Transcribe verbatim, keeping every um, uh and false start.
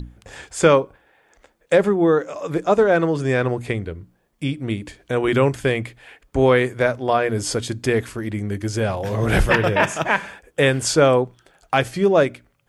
So everywhere, the other animals in the animal kingdom eat meat, and we don't think, boy, that lion is such a dick for eating the gazelle or whatever it is. And so I feel like